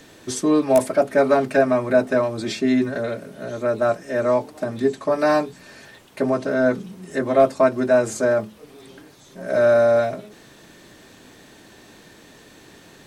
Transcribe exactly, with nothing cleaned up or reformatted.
اصول موافقت کردند که ماموریت آموزشی را در عراق تمدید کنند که عبارت خواهد بود از